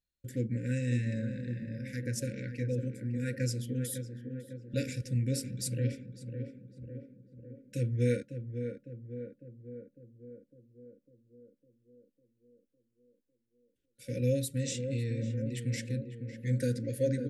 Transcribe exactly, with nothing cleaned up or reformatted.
تطلب معاه حاجة ساقعة كده وتطلب معاه كذا صوص، لا هتنبسط بصراحة بصراحة. طب طب طب خلاص ماشي، ما عنديش مشكلة. انت هتبقى فاضي